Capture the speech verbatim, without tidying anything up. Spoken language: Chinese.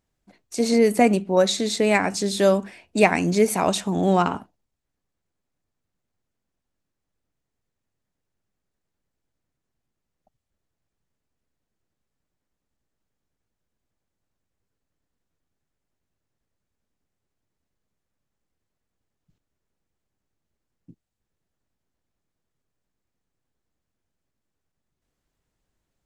就是在你博士生涯之中养一只小宠物啊。